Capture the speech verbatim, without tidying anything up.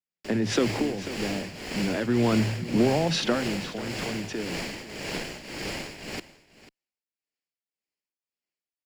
And it's so cool that, you know, everyone, we're all starting in twenty twenty-two.